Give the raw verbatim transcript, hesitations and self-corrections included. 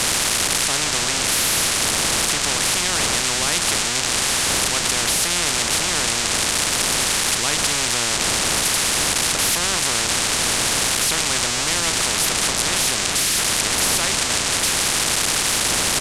People hearing and liking what they're seeing and hearing, liking the, the fervor, certainly the miracles, the provisions, the excitement,